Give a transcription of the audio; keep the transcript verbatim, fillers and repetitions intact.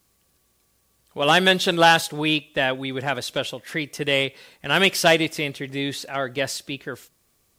Well, I mentioned last week that we would have a special treat today, and I'm excited to introduce our guest speaker.